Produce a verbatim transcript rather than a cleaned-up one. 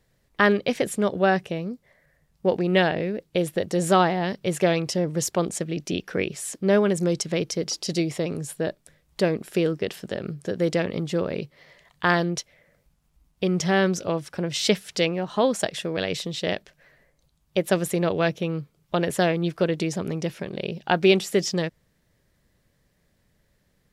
And if it's not working, what we know is that desire is going to responsively decrease. No one is motivated to do things that don't feel good for them, that they don't enjoy. And in terms of kind of shifting your whole sexual relationship, it's obviously not working on its own. You've got to do something differently. I'd be interested to know.